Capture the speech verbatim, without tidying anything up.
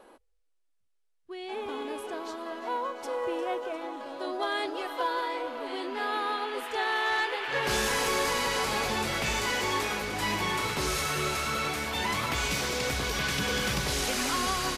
We're gonna start to be again the one you find when all is done and done.